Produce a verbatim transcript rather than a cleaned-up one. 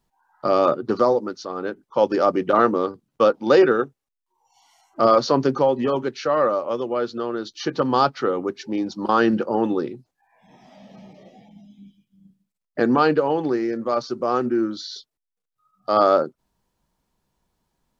uh, developments on it called the Abhidharma, but later uh, something called Yogacara, otherwise known as Chittamatra, which means mind only. And mind only in Vasubandhu's uh,